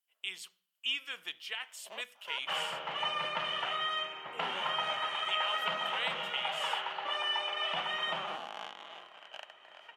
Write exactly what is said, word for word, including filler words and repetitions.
is either the Jack Smith case or the Alvin Bragg case.